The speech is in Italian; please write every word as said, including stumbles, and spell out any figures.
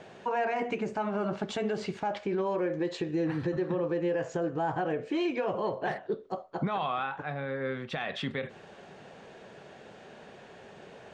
Poveretti che stavano facendosi i fatti loro invece di- vedevano venire a salvare. Figo, bello. No, eh, cioè, ci per